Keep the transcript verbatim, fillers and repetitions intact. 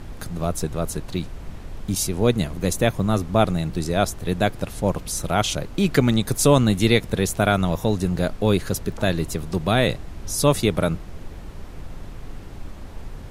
к двадцать двадцать три. И сегодня в гостях у нас барный энтузиаст, редактор Forbes Russia и коммуникационный директор ресторанного холдинга Ой Hospitality в Дубае Софья Бран...